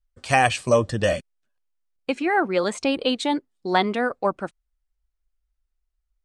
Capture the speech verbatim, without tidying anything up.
cash flow today. If you're a real estate agent, lender, or professional,